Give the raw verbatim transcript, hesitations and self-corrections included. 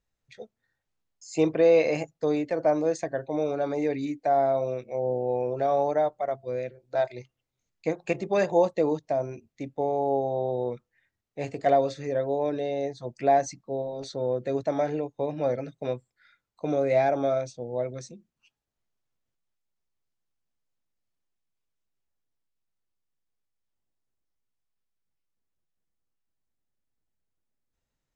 Siempre estoy tratando de sacar como una media horita o, o una hora para poder darle. ¿Qué, qué tipo de juegos te gustan? ¿Tipo este, Calabozos y Dragones o clásicos? ¿O te gustan más los juegos modernos como, como de armas o algo así?